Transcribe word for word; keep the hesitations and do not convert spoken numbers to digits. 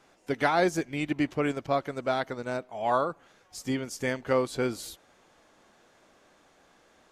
the guys that need to be putting the puck in the back of the net are. Steven Stamkos has